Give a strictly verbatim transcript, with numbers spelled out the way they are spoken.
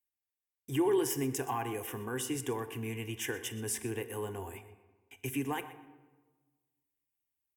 You're listening to audio from Mercy's Door Community Church in Mascoutah, Illinois. If you'd like